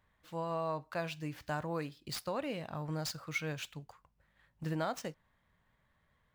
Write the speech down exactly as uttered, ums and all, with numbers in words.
В каждой второй истории, а у нас их уже штук двенадцать,